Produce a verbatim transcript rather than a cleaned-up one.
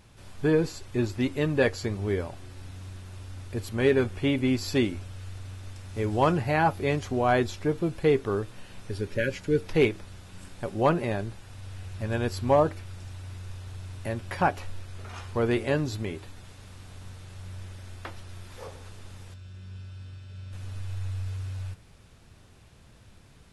This is the indexing wheel. It's made of P V C. A one half inch wide strip of paper is attached with tape at one end, and then it's marked and cut where the ends meet.